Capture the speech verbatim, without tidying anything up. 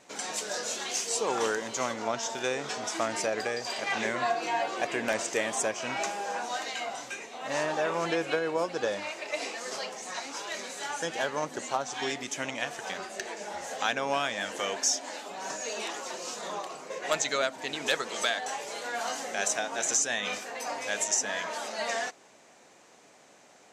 So we're enjoying lunch today. It's a fine Saturday afternoon after a nice dance session. And everyone did very well today. I think everyone could possibly be turning African. I know I am, folks. Once you go African, you never go back. That's how, that's the saying. That's the saying.